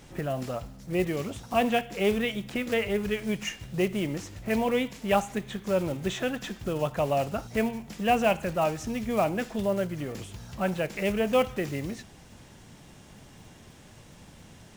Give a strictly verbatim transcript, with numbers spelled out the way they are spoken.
planda veriyoruz. Ancak evre iki ve evre üç dediğimiz hemoroid yastıkçıklarının dışarı çıktığı vakalarda hem lazer tedavisini güvenle kullanabiliyoruz. Ancak evre dört dediğimiz